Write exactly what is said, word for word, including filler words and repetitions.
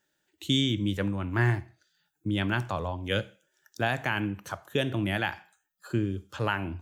ที่มีจำนวนมากมีอำนาจต่อรองเยอะและการขับเคลื่อนตรงนี้แหละคือพลัง